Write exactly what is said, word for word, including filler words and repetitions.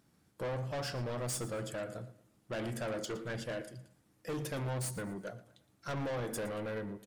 بارها شما را صدا کردم ولی توجه نکردید. التماس نمودم اما اعتنا ننمودید.